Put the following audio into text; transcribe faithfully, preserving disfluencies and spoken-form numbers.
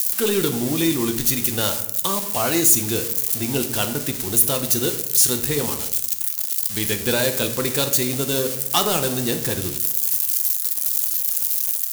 അടുക്കളയുടെ മൂലയിൽ ഒളിപ്പിച്ചിരിക്കുന്ന ആ പഴയ സിങ്ക് നിങ്ങൾ കണ്ടെത്തി പുനഃസ്ഥാപിച്ചത് ശ്രദ്ധേയമാണ്. വിദഗ്ധരായ കൽപ്പണിക്കാർ ചെയ്യുന്നത് അതാണെന്ന് ഞാൻ കരുതുന്നു.